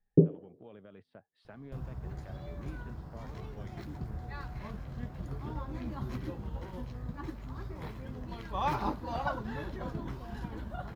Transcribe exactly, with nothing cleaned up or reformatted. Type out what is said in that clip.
Elokuun puolivälissä Samuel Beckett käy Regent Parkin poikin.